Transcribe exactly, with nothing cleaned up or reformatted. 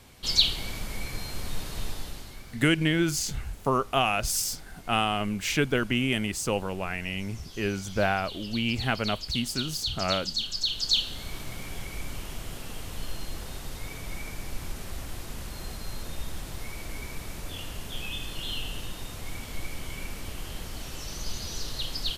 Good news for us, um, should there be any silver lining, is that we have enough pieces. Uh,